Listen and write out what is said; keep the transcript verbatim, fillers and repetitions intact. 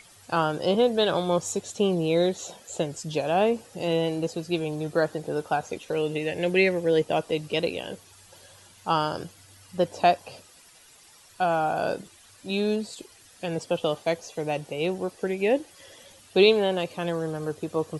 Um, it had been almost sixteen years since Jedi, and this was giving new breath into the classic trilogy that nobody ever really thought they'd get again. Um, the tech uh, used and the special effects for that day were pretty good, but even then I kind of remember people complaining